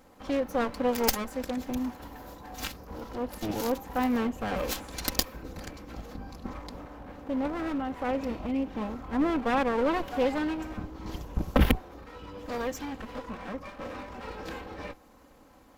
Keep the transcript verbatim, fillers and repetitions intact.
cute, so I'll put over this or something. Let's see, let's find my size. They never have my size in anything. Oh my god, are little kids on it? Well, there's not like a fucking earthquake.